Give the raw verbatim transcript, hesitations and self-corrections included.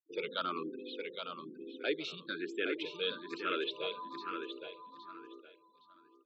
Cercano a Londres, cercano a Londres. Hay visitas desde el hotel, de sala de estar, de sala de estar.